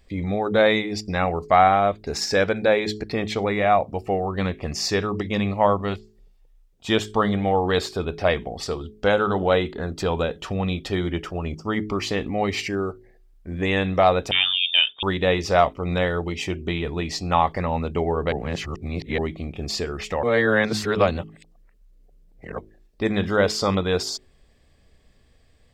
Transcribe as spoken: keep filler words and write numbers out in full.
few more days. Now we're five to seven days potentially out before we're going to consider beginning harvest, just bringing more risk to the table. So it's better to wait until that twenty-two to twenty-three percent moisture. Then by the time three days out from there, we should be at least knocking on the door of a winter we can consider starting. Didn't address some of this